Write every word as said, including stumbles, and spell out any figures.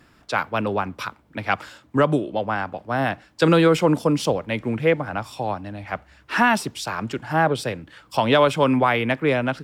จากวันโอวันผับนะครับระบุออกมาบอกว่าจำนวนเยาวชนคนโสดในกรุงเทพมหานครเนี่ยนะครับ ห้าสิบสามจุดห้าเปอร์เซ็นต์ ของเยาวชนวัยนักเรียนนัก